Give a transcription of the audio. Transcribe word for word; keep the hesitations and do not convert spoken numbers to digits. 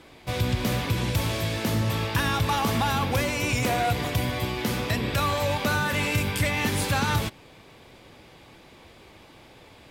I'm on my way up, and nobody can stop.